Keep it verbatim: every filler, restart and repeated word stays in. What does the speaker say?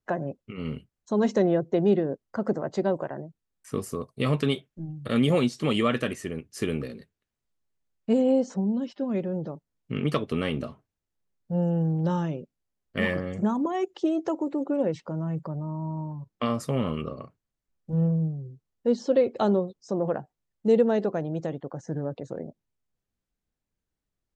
かに。うん。その人によって見る角度は違うからね。そうそう。いや、本当に、うん、日本一とも言われたりする、するんだよね。ええー、そんな人がいるんだ。うん、見たことないんだ。うん、ない。えー、名前聞いたことぐらいしかないかな。ああ、そうなんだ。うん。え、それ、あの、そのほら、寝る前とかに見たりとかするわけ、そういうの。